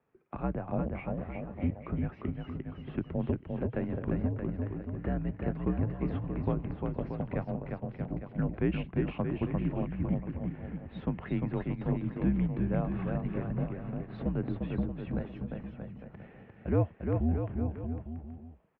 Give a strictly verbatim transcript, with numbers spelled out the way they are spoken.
Radaron est commercialisé. Cependant, sa taille imposante d'un mètre quatre-vingts et son poids de trois cent quarante l'empêche d'être un produit vendu. Son prix exorbitant de deux mille dollars son adoption. Alors, alors, alors, alors,